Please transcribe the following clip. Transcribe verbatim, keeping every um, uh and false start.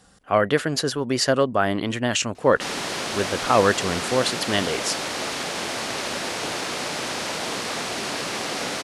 Our differences will be settled by an international court with the power to enforce its mandates.